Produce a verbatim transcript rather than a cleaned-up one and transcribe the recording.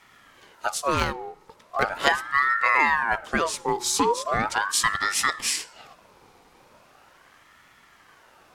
That's the end. With a half million dollar replacement since nineteen seventy-six.